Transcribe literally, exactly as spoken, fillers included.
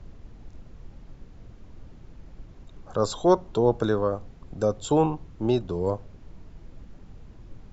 расход топлива дацун мидо